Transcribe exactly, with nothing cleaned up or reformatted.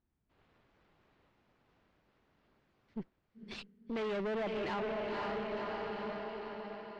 नहीं, अगर अपने आप